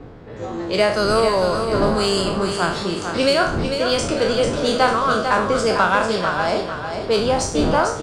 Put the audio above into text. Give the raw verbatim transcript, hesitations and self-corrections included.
Era todo, todo muy, muy fácil. Primero tenías que pedir cita, ¿no? Antes de pagar ni nada, ¿eh? Pedías cita